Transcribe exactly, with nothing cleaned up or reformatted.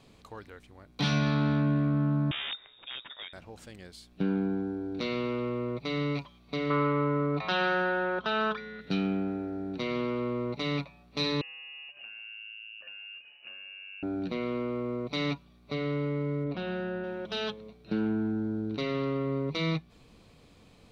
chord there if you want. That whole thing is.